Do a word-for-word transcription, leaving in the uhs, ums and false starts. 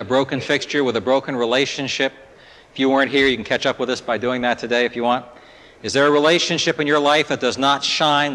A broken fixture with a broken relationship. If you weren't here, you can catch up with us by doing that today if you want. Is there a relationship in your life that does not shine